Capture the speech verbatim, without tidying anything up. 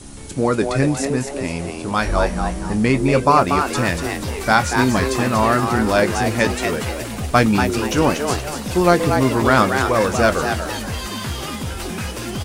More the tinsmith came to my help and made me a body of tin, fastening my tin arms and legs and head to it by means of joints, so that I could move around as well as ever.